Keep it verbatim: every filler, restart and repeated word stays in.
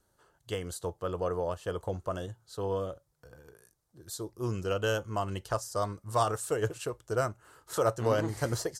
GameStop eller vad det var, Kjell och Company, så, så undrade mannen i kassan varför jag köpte den. För att det var en Nintendo